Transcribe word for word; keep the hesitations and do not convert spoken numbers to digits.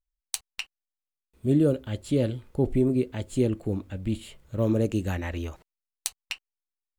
Milion achiel kopim gi achiel kuom abich romre gi gana ariyo.